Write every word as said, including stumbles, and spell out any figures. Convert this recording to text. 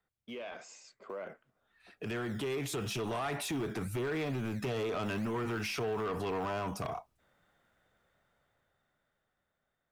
Yes, correct. They're engaged on July second at the very end of the day on the northern shoulder of Little Round Top.